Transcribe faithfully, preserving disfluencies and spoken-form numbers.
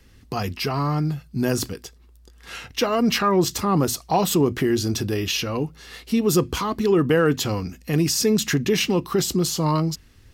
by John Nesbitt. John Charles Thomas also appears in today's show. He was a popular baritone, and he sings traditional Christmas songs